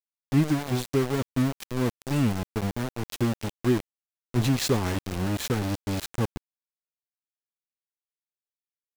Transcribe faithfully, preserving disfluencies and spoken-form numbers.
Neither is there refuge nor gleam from that which ages rich. And he sighed and recited these couplets.